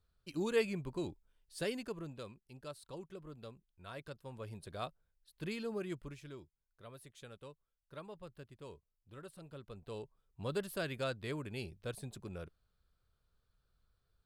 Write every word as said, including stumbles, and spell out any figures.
ఈ ఊరేగింపుకు సైనిక బృందం ఇంకా స్కౌట్ల బృందం నాయకత్వం వహించగా, స్త్రీలు మరియు పురుషులు క్రమశిక్షణతో, క్రమపద్ధతితో, దృఢసంకల్పంతో మొదటిసారిగా దేవుడిని దర్శించుకున్నారు.